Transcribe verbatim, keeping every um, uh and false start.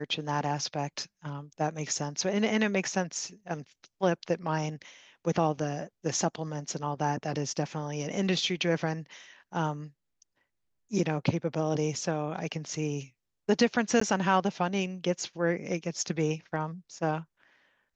in that aspect. Um, that makes sense. And, and it makes sense on flip that mine, with all the, the supplements and all that, that is definitely an industry driven, um, you know, capability. So I can see the differences on how the funding gets where it gets to be from. So